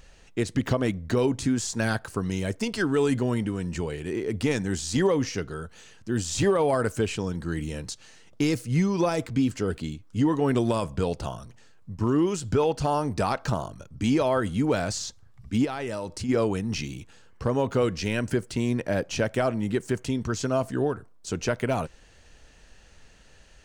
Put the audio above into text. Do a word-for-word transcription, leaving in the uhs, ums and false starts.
It's become a go-to snack for me. I think you're really going to enjoy it. Again, there's zero sugar. There's zero artificial ingredients. If you like beef jerky, you are going to love Biltong. Brus Biltong dot com. B R U S B I L T O N G. Promo code jam fifteen at checkout, and you get fifteen percent off your order. So check it out.